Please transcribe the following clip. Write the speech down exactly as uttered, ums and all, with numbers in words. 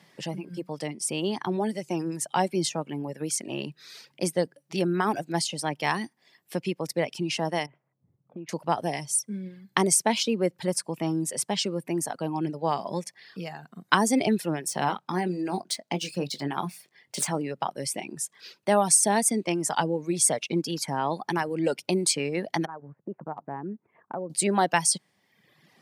which I think mm-hmm. people don't see. And one of the things I've been struggling with recently is the the amount of messages I get for people to be like, can you share this? Can you talk about this? Mm. And especially with political things, especially with things that are going on in the world. Yeah. As an influencer, I am not educated enough to tell you about those things. There are certain things that I will research in detail and I will look into and then I will speak about them. I will do my best to